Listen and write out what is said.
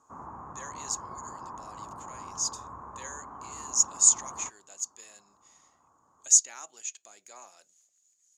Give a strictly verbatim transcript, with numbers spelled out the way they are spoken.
there is order in the body of Christ. There is a structure that's been established by God